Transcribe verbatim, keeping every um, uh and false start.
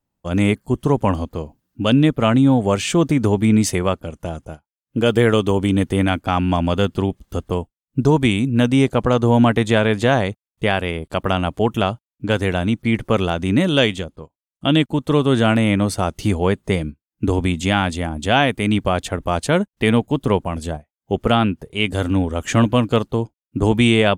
અને એક કૂતરો પણ હતો. બંને પ્રાણીઓ વર્ષોથી ધોબીની સેવા કરતા હતા. ગધેડો ધોબીને તેના કામમાં મદદરૂપ થતો. ધોબી નદીએ કપડાં ધોવા માટે જ્યારે જાય ત્યારે કપડાના પોટલા ગધેડાની પીઠ પર લાદીને લઈ જતો અને કૂતરો તો જાણે એનો સાથી હોય તેમ. ધોબી જ્યાં જ્યાં જાય તેની પાછળ પાછળ તેનો કૂતરો પણ જાય. ઉપરાંત એ ઘરનું રક્ષણ પણ કરતો. ધોબીએ આ